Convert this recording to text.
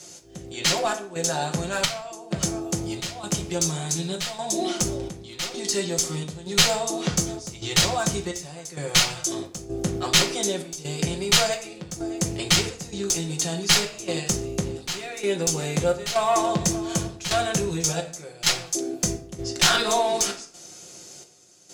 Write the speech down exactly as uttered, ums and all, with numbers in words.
You know I do it live when I roll. You know I keep your mind in the bone. You know you tell your friends when you go. See, you know I keep it tight, girl. I'm working every day anyway, and give it to you anytime you say yes. Carrying the weight of it all, I'm trying to do it right, girl. See, I know